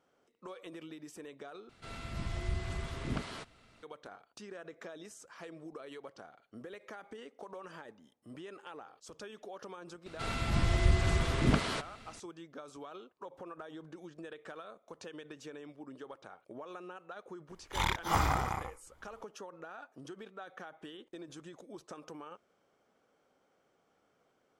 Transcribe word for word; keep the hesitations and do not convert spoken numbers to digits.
ɗo e nder leydi Sénégal yoɓata tirade kalis hay mbuɗo a yoɓata mbele kape ko ɗon haadi mbiyen ala so tawi ko oto ma jogiɗa a soodi gasoil ɗo ponnoɗa yobde ujunere kala ko temedde jeenayi mbuɗu joɓata walla naɗɗa koye butikaji amin kala ko coɗɗa joɓirɗa kape ene jogui ko ustantoma